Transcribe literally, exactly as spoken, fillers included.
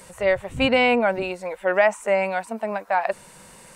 say for feeding, or they're using it for resting or something like that.